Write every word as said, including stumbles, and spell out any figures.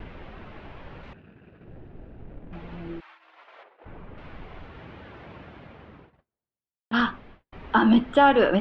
あ、あ、めっちゃある。